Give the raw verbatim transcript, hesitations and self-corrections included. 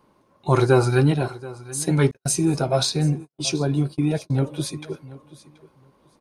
Horretaz gainera, zenbait azido eta baseen pisu baliokideak neurtu zituen.